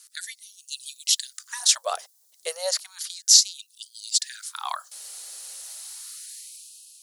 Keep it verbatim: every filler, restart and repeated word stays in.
Every now and then he would stop a passerby and ask him if he had seen at least half hour.